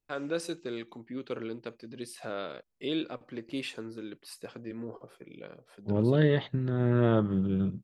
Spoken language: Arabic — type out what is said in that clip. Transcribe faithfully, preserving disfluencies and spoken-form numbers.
هندسة الكمبيوتر اللي انت بتدرسها، ايه الابليكيشنز اللي بتستخدموها في ال- في الدراسة؟ والله احنا